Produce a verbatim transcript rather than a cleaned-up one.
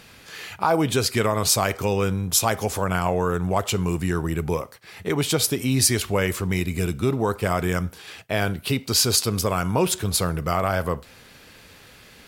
I would just get on a cycle and cycle for an hour and watch a movie or read a book. It was just the easiest way for me to get a good workout in and keep the systems that I'm most concerned about. I have a